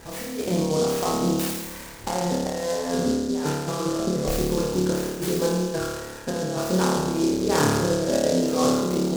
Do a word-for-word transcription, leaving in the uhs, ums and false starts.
in una famille. En uh, ja, dan is het politiek op die manier uh, nou, die, ja, uh, in de